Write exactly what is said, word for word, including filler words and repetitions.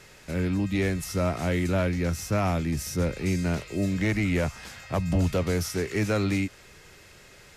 eh, l'udienza a Ilaria Salis in Ungheria, a Budapest, e da lì